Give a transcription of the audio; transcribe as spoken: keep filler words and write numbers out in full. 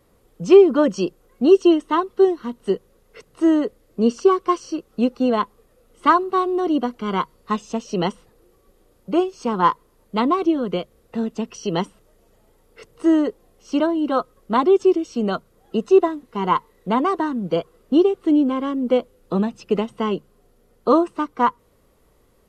じゅうごじにじゅうさんぷん発普通西明石行きはさんばん乗り場から発車します。電車はななりょうで到着します。普通白色丸印のいちばんからななばんでにれつに並んでお待ちください。大阪